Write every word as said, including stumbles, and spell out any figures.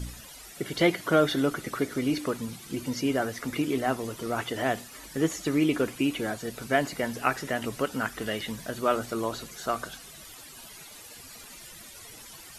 If you take a closer look at the quick release button, you can see that it's completely level with the ratchet head. Now this is a really good feature as it prevents against accidental button activation as well as the loss of the socket.